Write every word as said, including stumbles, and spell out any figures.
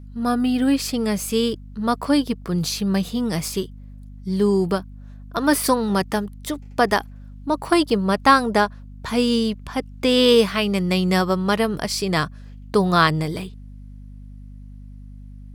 ꯃꯃꯤꯔꯣꯏꯁꯤꯡ ꯑꯁꯤ ꯃꯈꯣꯏꯒꯤ ꯄꯨꯟꯁꯤ ꯃꯍꯤꯡ ꯑꯁꯤ ꯂꯨꯕ ꯑꯃꯁꯨꯡ ꯃꯇꯝ ꯆꯨꯞꯄꯗ ꯃꯈꯣꯏꯒꯤ ꯃꯇꯥꯡꯗ ꯐꯩ ꯐꯠꯇꯦ ꯍꯥꯏꯅ ꯅꯩꯅꯕ ꯃꯔꯝ ꯑꯁꯤꯅ ꯇꯣꯉꯥꯟꯅ ꯂꯩ꯫